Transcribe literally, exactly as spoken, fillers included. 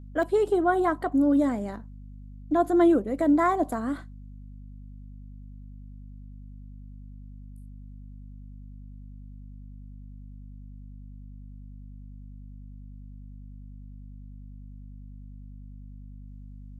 แล้วพี่คิดว่ายักษ์กับงูใหญ่อะเราจะมาอยู่ด้วยกันได้เหรอจ๊ะ